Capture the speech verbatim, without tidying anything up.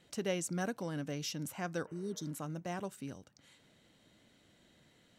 Today's medical innovations have their origins on the battlefield.